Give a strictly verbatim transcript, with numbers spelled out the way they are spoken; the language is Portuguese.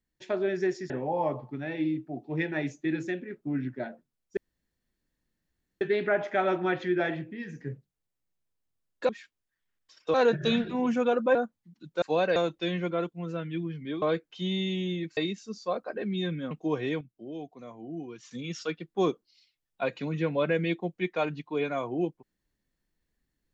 fazer um exercício aeróbico, né? E, pô, correr na esteira eu sempre fujo, cara. Você tem praticado alguma atividade física? Cara, eu tenho jogado bastante fora, eu tenho jogado com uns amigos meus, só que é isso só academia mesmo. Correr um pouco na rua, assim, só que, pô, aqui onde eu moro é meio complicado de correr na rua, pô.